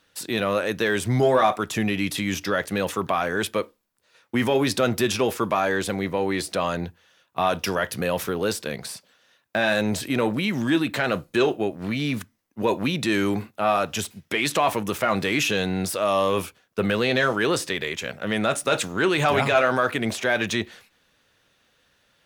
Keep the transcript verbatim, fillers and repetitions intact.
you know, there's more opportunity to use direct mail for buyers, but we've always done digital for buyers and we've always done uh, direct mail for listings. And, you know, we really kind of built what we've what we do uh, just based off of the foundations of the Millionaire Real Estate Agent. I mean, that's that's really how yeah. we got our marketing strategy.